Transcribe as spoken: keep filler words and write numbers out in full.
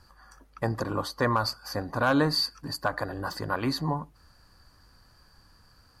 Entre los temas centrales destacan el nacionalismo